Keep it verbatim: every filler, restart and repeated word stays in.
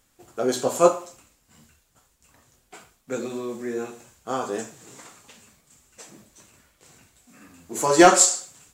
L'avevi spaffato? Vedo dove brigato. Ah, sì. Un fasiazzo?